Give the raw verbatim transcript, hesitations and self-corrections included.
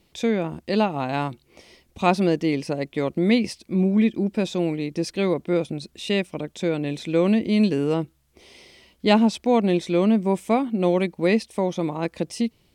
operatører eller ejere. Pressemeddelelser er gjort mest muligt upersonlige, det skriver Børsens chefredaktør Niels Lunde i en leder. Jeg har spurgt Niels Lunde, hvorfor Nordic Waste får så meget kritik.